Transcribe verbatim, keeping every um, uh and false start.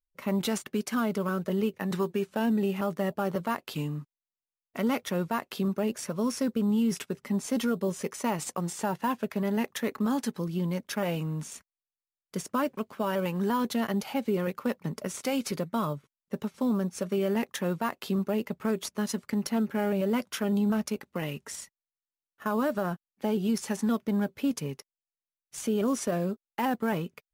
can just be tied around the leak and will be firmly held there by the vacuum. Electro-vacuum brakes have also been used with considerable success on South African electric multiple-unit trains. Despite requiring larger and heavier equipment as stated above, the performance of the electro-vacuum brake approached that of contemporary electro-pneumatic brakes. However, their use has not been repeated. See also, air brake,